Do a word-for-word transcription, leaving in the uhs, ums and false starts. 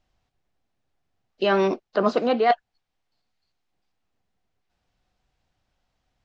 Yang termasuknya dia